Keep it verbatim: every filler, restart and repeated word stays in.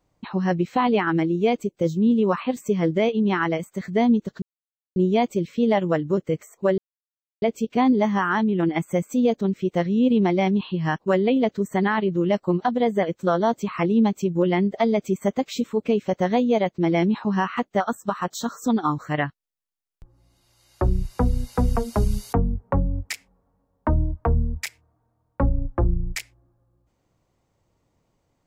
بفعل عمليات التجميل وحرصها الدائم على استخدام تقنيات الفيلر والبوتوكس، والتي كان لها عامل أساسية في تغيير ملامحها. والليلة سنعرض لكم أبرز إطلالات حليمة بولاند التي ستكشف كيف تغيرت ملامحها حتى أصبحت شخص آخر.